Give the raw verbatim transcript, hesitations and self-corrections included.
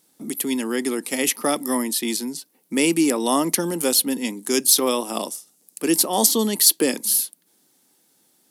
between the regular cash crop growing seasons may be a long-term investment in good soil health, but it's also an expense.